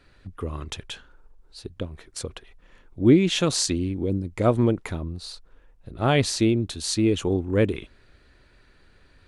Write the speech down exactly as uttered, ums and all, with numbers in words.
"Granted," said Don Quixote. "We shall see when the government comes, and I seem to see it already."